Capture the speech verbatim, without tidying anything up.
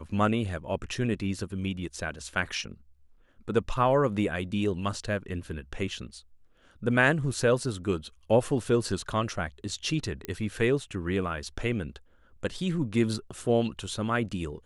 of money have opportunities of immediate satisfaction, but the power of the ideal must have infinite patience. The man who sells his goods or fulfills his contract is cheated if he fails to realize payment, but he who gives form to some ideal